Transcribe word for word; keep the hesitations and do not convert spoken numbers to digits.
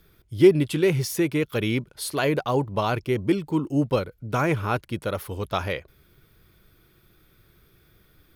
یہ نچلے حصے کے قریب سلائیڈ آؤٹ بار کے بالکل اوپر دائیں ہاتھ کی طرف ہوتا ہے۔